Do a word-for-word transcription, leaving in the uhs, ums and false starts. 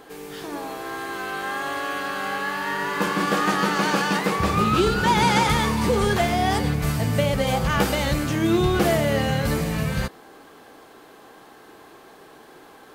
You've been cooling, and baby, I've been drooling.